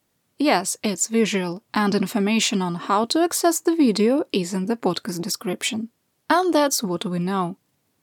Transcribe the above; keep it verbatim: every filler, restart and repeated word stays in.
Yes, it's visual, and information on how to access the video is in the podcast description. And that's what we know.